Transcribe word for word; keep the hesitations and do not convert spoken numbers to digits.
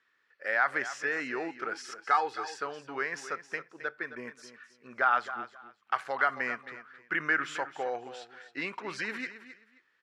É, A V C e outras causas são doença tempo-dependentes, engasgo, afogamento, primeiros socorros e, inclusive,